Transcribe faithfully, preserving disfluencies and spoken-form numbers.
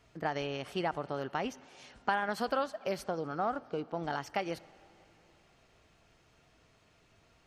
de gira por todo el país. Para nosotros es todo un honor que hoy ponga las calles